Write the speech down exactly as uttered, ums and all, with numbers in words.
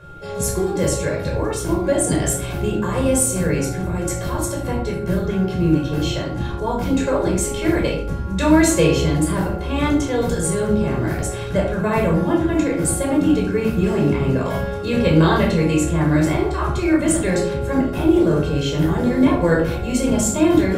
School district or small business, the I S Series provides cost-effective building communication while controlling security. Door stations have pan-tilt zoom cameras that provide a one hundred seventy degree viewing angle. You can monitor these cameras and talk to your visitors from any location on your network using a standard